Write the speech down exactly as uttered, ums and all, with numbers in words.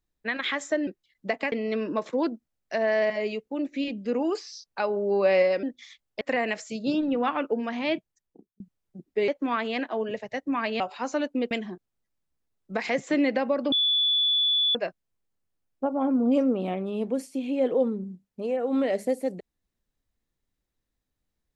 ان انا حاسه ان ده كان إن المفروض آه، يكون في دروس او آه، دكاترة نفسيين يوعوا الامهات بحاجات معينه او لفتات معينه لو حصلت منها. بحس ان ده برضو ده. طبعا مهم. يعني بصي، هي الأم هي أم الأساس